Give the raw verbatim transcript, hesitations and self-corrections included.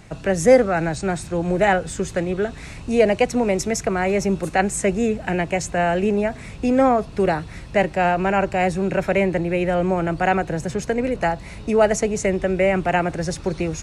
preserven el nostre model sostenible i en aquests moments més que mai és important seguir en aquesta línia i no aturar, perquè Menorca és un referent a nivell del món en paràmetres de sostenibilitat i ho ha de seguir sent també en paràmetres esportius.